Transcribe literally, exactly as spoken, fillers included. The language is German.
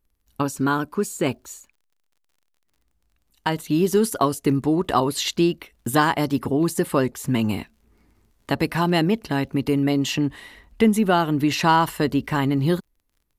Aus Markus sechs. Als Jesus aus dem Boot ausstieg, sah er die große Volksmenge. Da bekam er Mitleid mit den Menschen, denn sie waren wie Schafe, die keinen Hirten